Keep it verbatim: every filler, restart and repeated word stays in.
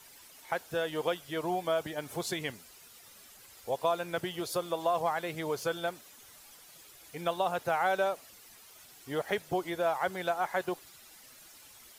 حتى يغيروا ما بأنفسهم. وقال النبي صلى الله عليه وسلم: إن الله تعالى يحب إذا عمل أحدكم